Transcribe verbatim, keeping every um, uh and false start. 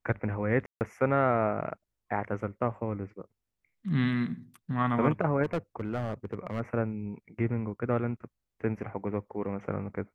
كانت من هواياتي، بس انا اعتزلتها خالص بقى. امم وانا طب انت برضه. هواياتك كلها بتبقى مثلا جيمنج وكده، ولا انت بتنزل حجوزات كورة مثلا وكده؟